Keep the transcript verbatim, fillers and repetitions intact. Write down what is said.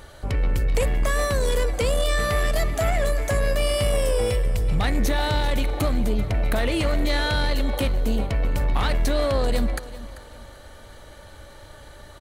മഞ്ചാടിക്കൊമ്പിൽ കളിയോഞ്ഞാലും കെട്ടി ആറ്റോരം